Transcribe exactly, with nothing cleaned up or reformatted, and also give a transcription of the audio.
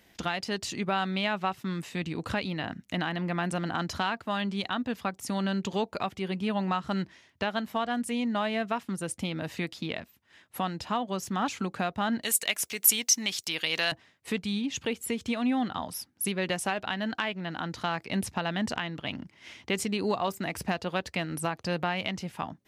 Streitet über mehr Waffen für die Ukraine. In einem gemeinsamen Antrag wollen die Ampelfraktionen Druck auf die Regierung machen. Darin fordern sie neue Waffensysteme für Kiew. Von Taurus-Marschflugkörpern ist explizit nicht die Rede. Für die spricht sich die Union aus. Sie will deshalb einen eigenen Antrag ins Parlament einbringen. Der C D U-Außenexperte Röttgen sagte bei N T V.